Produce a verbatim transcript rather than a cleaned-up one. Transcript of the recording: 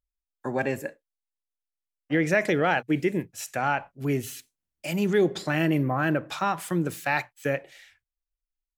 Or what is it? You're exactly right. We didn't start with any real plan in mind apart from the fact that